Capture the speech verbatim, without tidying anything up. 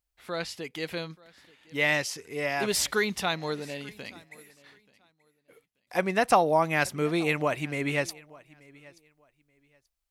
for us to give him. Yes, yeah. It was screen time more than anything. I mean, that's a long-ass movie, and what, he maybe has